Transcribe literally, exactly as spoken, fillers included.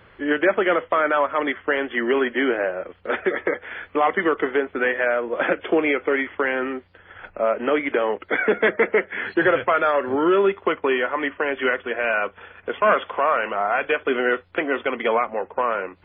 You're definitely going to find out how many friends you really do have. A lot of people are convinced that they have twenty or thirty friends. Uh, no, you don't. You're going to find out really quickly how many friends you actually have. As far as crime, I definitely think there's going to be a lot more crime.